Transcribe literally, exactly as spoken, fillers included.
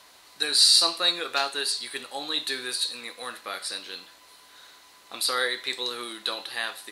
There's something about this, you can only do this in the Orange Box engine. I'm sorry, people who don't have the